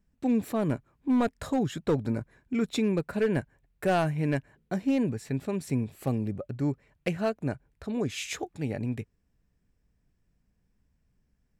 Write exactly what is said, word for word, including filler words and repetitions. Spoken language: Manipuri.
ꯄꯨꯡ ꯐꯥꯅ ꯃꯊꯧꯁꯨ ꯇꯧꯗꯅ ꯂꯨꯆꯤꯡꯕ ꯈꯔꯅ ꯀꯥ ꯍꯦꯟꯅ ꯑꯍꯦꯟꯕ ꯁꯦꯟꯐꯝꯁꯤꯡ ꯐꯪꯂꯤꯕ ꯑꯗꯨ ꯑꯩꯍꯥꯛꯅ ꯊꯃꯣꯏ ꯁꯣꯛꯅ ꯌꯥꯅꯤꯡꯗꯦ ꯫